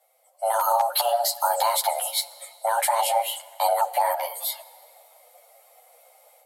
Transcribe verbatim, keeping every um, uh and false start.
No old kings or destinies, no treasures, and no pyramids.